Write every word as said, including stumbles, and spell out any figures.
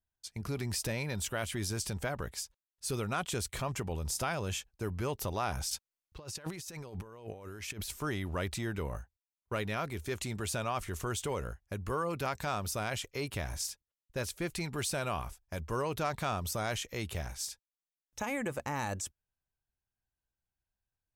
including stain and scratch-resistant fabrics. So they're not just comfortable and stylish, they're built to last. Plus, every single Burrow order ships free right to your door. Right now, get fifteen percent off your first order at burrow.com slash ACAST. That's fifteen percent off at burrow.com slash ACAST. Tired of ads